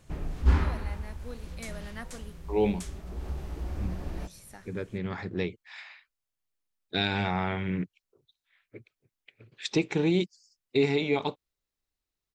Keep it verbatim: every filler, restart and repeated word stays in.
ولا نابولي ايه ولا نابولي. روما. ماشي صح. كده اتنين واحد ليا. آم، افتكري ايه هي